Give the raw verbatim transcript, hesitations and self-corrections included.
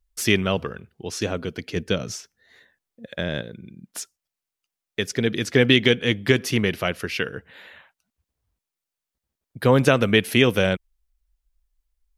see in Melbourne. We'll see how good the kid does, and it's gonna be it's gonna be a good a good teammate fight for sure. Going down the midfield, then